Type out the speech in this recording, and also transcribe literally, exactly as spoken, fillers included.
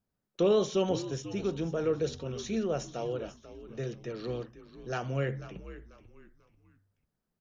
Todos somos testigos de un valor desconocido hasta ahora, del terror, la muerte.